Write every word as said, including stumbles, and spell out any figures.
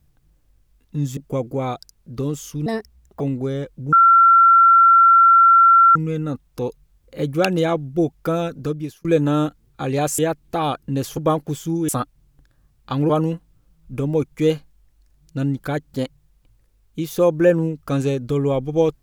Nzu kwakwa don suna kongwe bunwe to ejwa ne ya bokan do bie sule na alias ya ta ne soban kusu san angwanu do mo twe na nika chen iso blenu kanze dolo abobo